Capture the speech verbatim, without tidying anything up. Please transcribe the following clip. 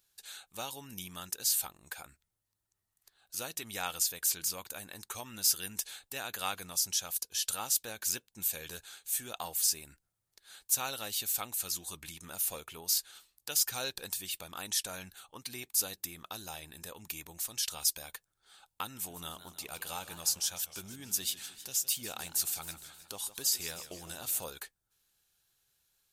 warum niemand es fangen kann. Seit dem Jahreswechsel sorgt ein entkommenes Rind der Agrargenossenschaft Straßberg-Siptenfelde für Aufsehen. Zahlreiche Fangversuche blieben erfolglos. Das Kalb entwich beim Einstallen und lebt seitdem allein in der Umgebung von Straßberg. Anwohner und die Agrargenossenschaft bemühen sich, das Tier einzufangen, doch bisher ohne Erfolg.